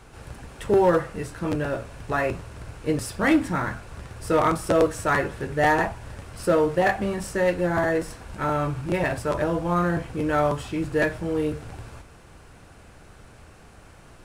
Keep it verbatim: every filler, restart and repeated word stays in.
tour is coming up like in the springtime. So I'm so excited for that. So that being said, guys, um, yeah, so Elle Varner, you know, she's definitely